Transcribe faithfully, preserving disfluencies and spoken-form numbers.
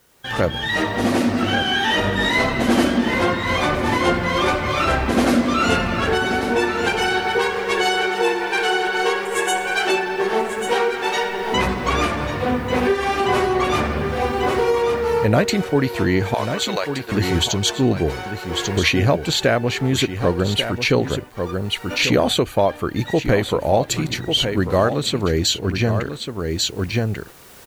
ครับIn nineteen forty-three, Hawk was elected to the Houston School Board, where she helped establish music programs for children. She also fought for equal pay for all teachers, regardless of race or gender.